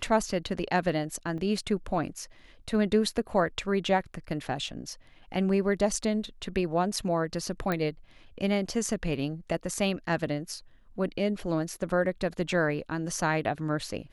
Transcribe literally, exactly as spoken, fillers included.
trusted to the evidence on these two points to induce the court to reject the confessions, and we were destined to be once more disappointed in anticipating that the same evidence would influence the verdict of the jury on the side of mercy.